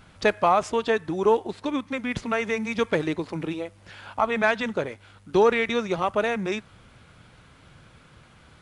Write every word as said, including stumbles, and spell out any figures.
चाहे पास हो चाहे दूर हो, उसको भी उतनी बीट सुनाई देंगी जो पहले को सुन रही है। अब इमेजिन करें दो रेडियोज यहां पर है, मेरी